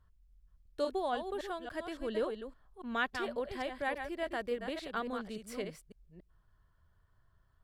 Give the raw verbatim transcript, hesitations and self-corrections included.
তবু অল্প সংখ্যাতে হলেও মাঠে ওঠায় প্রার্থীরা তাদের বেশ আমল দিচ্ছে।